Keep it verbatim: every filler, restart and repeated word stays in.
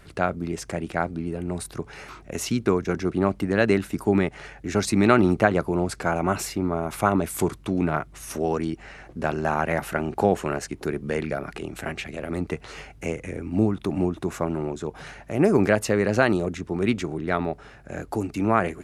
e scaricabili dal nostro eh, sito Giorgio Pinotti della Delfi, come Jorge Simenon in Italia conosca la massima fama e fortuna fuori dall'area francofona, scrittore belga ma che in Francia chiaramente è eh, molto molto famoso. E noi con Grazia Verasani oggi pomeriggio vogliamo eh, continuare